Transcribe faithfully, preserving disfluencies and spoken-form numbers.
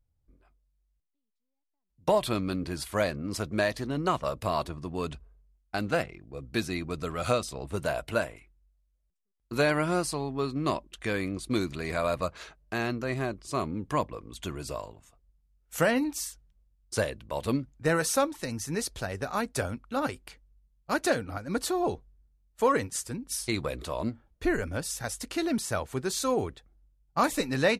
Bottom and his friends had met in another part of the wood, and they were busy with the rehearsal for their play. Their rehearsal was not going smoothly, however, and they had some problems to resolve. "Friends," said Bottom, "there are some things in this play that I don't like. I don't like them at all. For instance," he went on, "Pyramus has to kill himself with a sword. I think the lady